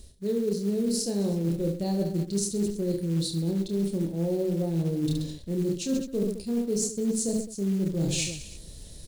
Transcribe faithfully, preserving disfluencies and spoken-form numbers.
There was no sound but that of the distant breakers mounting from all around, and the chirp of countless insects in the brush.